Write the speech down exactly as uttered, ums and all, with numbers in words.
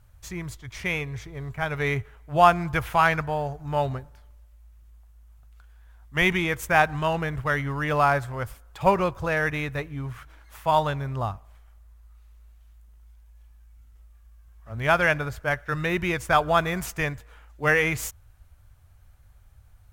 seems to change in kind of a one definable moment. Maybe it's that moment where you realize with total clarity that you've fallen in love. On the other end of the spectrum, maybe it's that one instant where a